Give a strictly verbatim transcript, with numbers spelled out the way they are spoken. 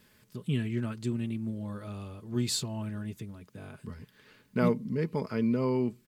you know, you're not doing any more uh, resawing or anything like that. Right. Now, Maple, I know